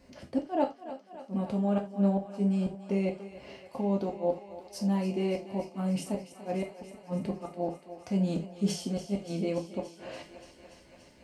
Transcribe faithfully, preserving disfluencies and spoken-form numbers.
だからその友達のお家に行ってコードをつないで交換したりしたりしたものとかを手に必死に手に入れようと